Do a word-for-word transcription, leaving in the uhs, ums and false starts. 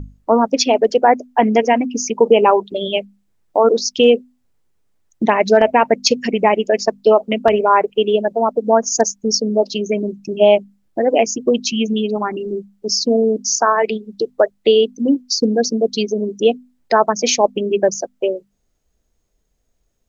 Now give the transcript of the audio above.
और वहां पे छह बजे बाद अंदर जाना किसी को भी अलाउड नहीं है। और उसके राजवाड़ा पे आप अच्छी खरीदारी कर सकते हो अपने परिवार के लिए, मतलब वहाँ पे बहुत सस्ती सुंदर चीजें मिलती है, मतलब ऐसी कोई चीज नहीं है जो वहाँ नहीं मिलती। सूट, साड़ी, दुपट्टे, इतनी सुंदर सुंदर चीजें मिलती है, तो आप वहाँ से शॉपिंग भी कर सकते हो।